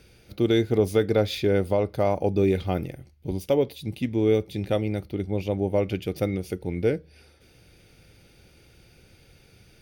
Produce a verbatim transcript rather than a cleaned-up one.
w których rozegra się walka o dojechanie. Pozostałe odcinki były odcinkami, na których można było walczyć o cenne sekundy.